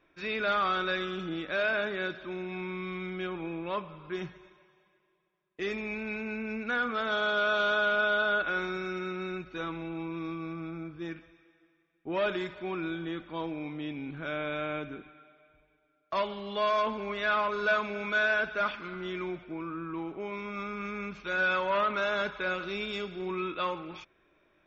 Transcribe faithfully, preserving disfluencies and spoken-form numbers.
نزل عليه آية من ربه إنما أنت منذر ولكل قوم هاد الله يعلم ما تحمل كل أنثى وما تغيض الأرحام